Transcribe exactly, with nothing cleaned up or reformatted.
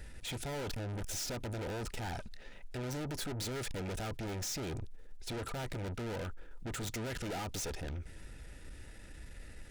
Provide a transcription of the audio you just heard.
She followed him with the step of an old cat, and was able to observe him without being seen, through a crack in the door, which was directly opposite him.